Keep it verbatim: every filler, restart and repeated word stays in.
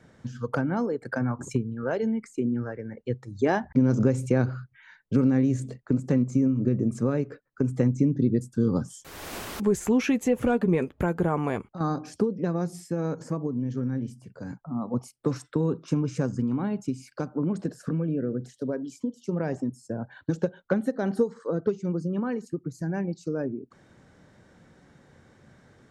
нашего канала. Это канал Ксении Лариной. Ксения Ларина – это я. И у нас в гостях журналист Константин Гальденцвайг. Константин, приветствую вас. Вы слушаете фрагмент программы. А что для вас а, свободная журналистика? А, вот то, что, чем вы сейчас занимаетесь, как вы можете это сформулировать, чтобы объяснить, в чем разница? Потому что, в конце концов, то, чем вы занимались, вы профессиональный человек.